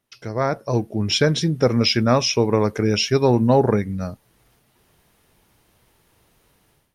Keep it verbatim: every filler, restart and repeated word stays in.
Ha soscavat el consens internacional sobre la creació del nou regne.